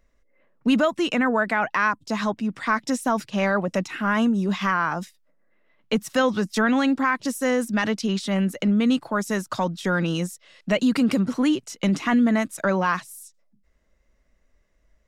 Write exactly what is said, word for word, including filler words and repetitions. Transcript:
We built the Inner Workout app to help you practice self-care with the time you have. It's filled with journaling practices, meditations, and mini courses called Journeys that you can complete in ten minutes or less.